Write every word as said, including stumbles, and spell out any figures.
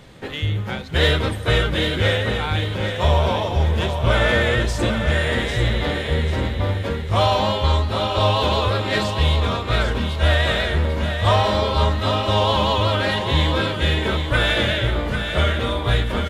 He has never failed me yet. I call His blessed name. Call on the Lord, yes, need no burdens there. Call on the Lord and He will hear your prayer. Turn away from